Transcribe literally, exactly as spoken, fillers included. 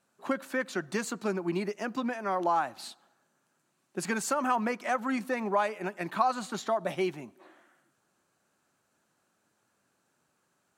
quick fix or discipline that we need to implement in our lives that's going to somehow make everything right and, and cause us to start behaving.